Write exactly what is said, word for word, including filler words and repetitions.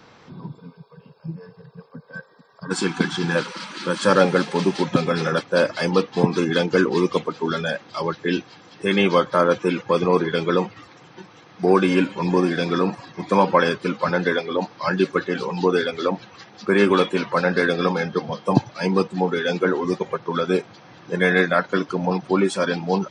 உத்தரவின்படி அங்கீகரிக்கப்பட்ட அரசியல் கட்சியினர் பிரச்சாரங்கள் பொதுக்கூட்டங்கள் நடத்த ஐம்பத்தி மூன்று இடங்கள் ஒதுக்கப்பட்டுள்ளன. அவற்றில் தேனி வட்டாரத்தில் பதினோரு இடங்களும், போடியில் ஒன்பது இடங்களும், உத்தமபாளையத்தில் பன்னெண்டு இடங்களும், ஆண்டிப்பட்டியில் ஒன்பது இடங்களும், பெரியகுளத்தில் பன்னெண்டு இடங்களும் என்று மொத்தம் ஐம்பத்தி மூன்று இடங்கள் ஒதுக்கப்பட்டுள்ளது. இரண்டு நாட்களுக்கு முன் போலீசாரின் முன்